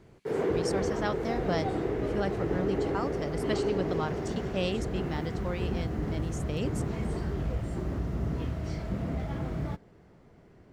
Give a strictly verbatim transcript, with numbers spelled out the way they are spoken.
resources out there, but I feel like for early childhood, especially with a lot of T Ks being mandatory in many states,